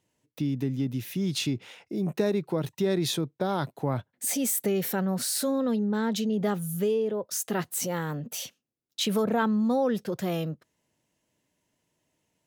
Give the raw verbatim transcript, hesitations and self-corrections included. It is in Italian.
degli edifici, interi quartieri sott'acqua. Sì, Stefano, sono immagini davvero strazianti. Ci vorrà molto tempo